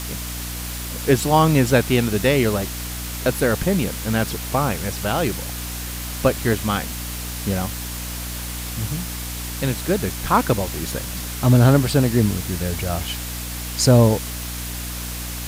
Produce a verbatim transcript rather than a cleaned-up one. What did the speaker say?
As long as at the end of the day you're like, that's their opinion, and that's fine, that's valuable. But here's mine, you know? Mm-hmm. And it's good to talk about these things. I'm in one hundred percent agreement with you there, Josh. So,